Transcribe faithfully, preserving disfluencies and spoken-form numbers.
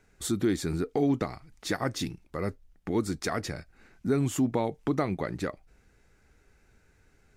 是对婶婶殴打夹紧，把她脖子夹起来，扔书包，不当管教。